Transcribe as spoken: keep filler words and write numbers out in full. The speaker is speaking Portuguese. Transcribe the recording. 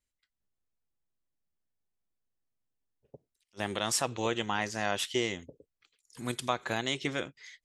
Lembrança boa demais, né? Eu acho que muito bacana e que